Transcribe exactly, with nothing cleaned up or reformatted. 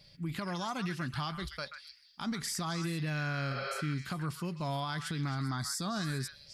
we cover a lot of different topics, but I'm excited uh, to cover football. Actually, my, my son is